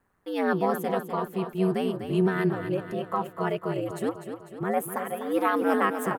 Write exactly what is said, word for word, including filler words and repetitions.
यहाँ बसेर कफी पिउँदै विमानहरूले टेक अफ गरेको हेर्छु, मलाई साह्रै राम्रो लाग्छ।